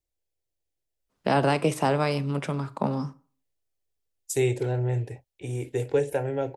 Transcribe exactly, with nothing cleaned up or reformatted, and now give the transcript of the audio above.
La verdad que salva y es mucho más cómodo. Sí, totalmente. Y después también me